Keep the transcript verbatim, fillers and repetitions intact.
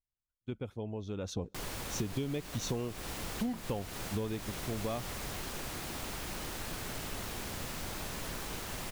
de performance de la soirée. C'est deux mecs qui sont tout le temps dans des combats